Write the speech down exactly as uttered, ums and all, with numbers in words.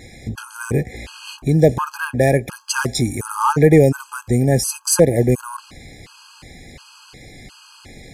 இந்த டைரக்டர் ஆச்சு ஆல்ரெடி வந்து பார்த்தீங்கன்னா சிக்ஸர் அப்படி